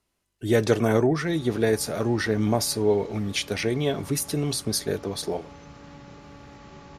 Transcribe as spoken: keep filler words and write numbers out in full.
Ядерное оружие является оружием массового уничтожения в истинном смысле этого слова.